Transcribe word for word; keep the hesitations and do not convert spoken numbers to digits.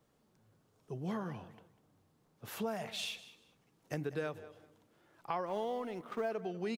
the world, the flesh, and the devil. Our own incredible weakness